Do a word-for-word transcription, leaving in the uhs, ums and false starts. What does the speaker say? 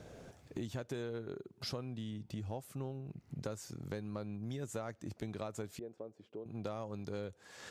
Ich hatte schon die die Hoffnung, dass wenn man mir sagt, ich bin gerade seit vierundzwanzig Stunden da und äh,